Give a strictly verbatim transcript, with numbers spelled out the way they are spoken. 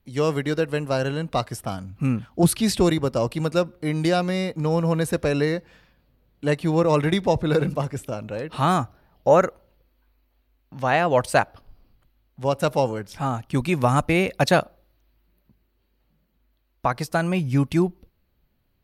Your video that went viral इन पाकिस्तान, उसकी story बताओ कि मतलब इंडिया में नोन होने से पहले like you were already popular in Pakistan, right? हाँ, और वाया व्हाट्सएप व्हाट्सएप फॉरवर्ड्स। हाँ, क्योंकि वहाँ पे अच्छा पाकिस्तान में यूट्यूब